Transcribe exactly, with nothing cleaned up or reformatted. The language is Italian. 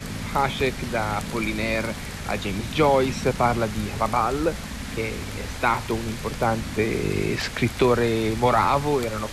Hacek da Apollinaire a James Joyce, parla di Raval, che è stato un importante scrittore moravo, erano